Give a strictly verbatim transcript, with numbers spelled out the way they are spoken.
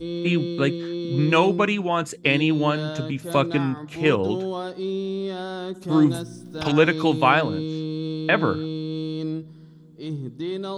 like nobody wants anyone to be fucking killed through political violence ever.